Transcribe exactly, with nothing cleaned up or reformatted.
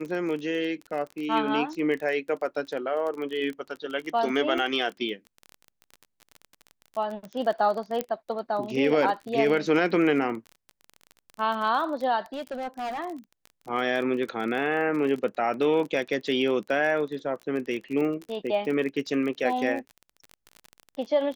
से मुझे काफ़ी हाँ, यूनिक हाँ। सी मिठाई का पता चला और मुझे ये भी पता चला कि तुम्हें कौन-सी? बनानी आती है। कौन-सी बताओ तो सही, तब तो बताऊँगी घेवर, आती है या घेवर नहीं। सुना है तुमने नाम? हाँ, हाँ, मुझे आती है, तुम्हें खाना है? हाँ यार, मुझे खाना है, मुझे बता दो क्या-क्या चाहिए होता है, उस हिसाब से मैं देख लूँ, ठीक है। देखते हैं मेरे किचन में क्या-क्या तुम है। किचन में